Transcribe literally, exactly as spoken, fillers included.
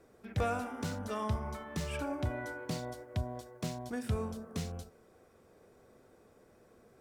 Pas grand-chose, mais vous